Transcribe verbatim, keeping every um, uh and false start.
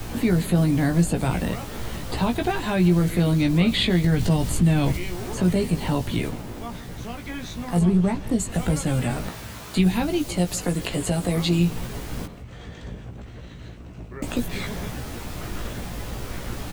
If you were feeling nervous about it, talk about how you were feeling and make sure your adults know so they can help you. As we wrap this episode up, do you have any tips for the kids out there, G?